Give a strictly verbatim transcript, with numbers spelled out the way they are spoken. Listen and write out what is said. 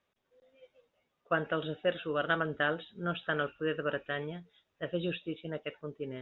Quant als afers governamentals, no està en el poder de Bretanya de fer justícia en aquest continent.